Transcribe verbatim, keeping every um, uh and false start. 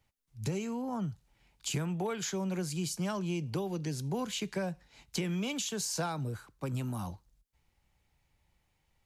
Да и он, чем больше он разъяснял ей доводы сборщика, тем меньше сам их понимал.